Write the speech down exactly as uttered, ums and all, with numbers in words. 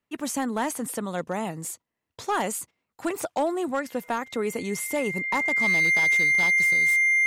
fifty percent less than similar brands. Plus, Quince only works with factories that use safe and ethical manufacturing practices.